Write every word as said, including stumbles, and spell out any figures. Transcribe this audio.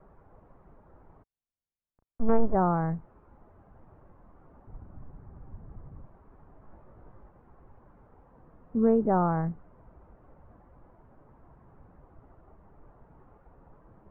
radar, radar,